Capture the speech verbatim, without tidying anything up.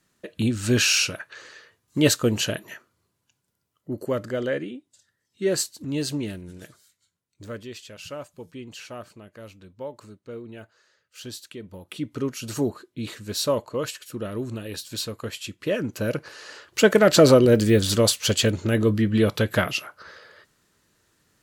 i wyższe. Nieskończenie. Układ galerii jest niezmienny. dwadzieścia szaf, po pięć szaf na każdy bok wypełnia wszystkie boki, prócz dwóch. Ich wysokość, która równa jest wysokości pięter, przekracza zaledwie wzrost przeciętnego bibliotekarza.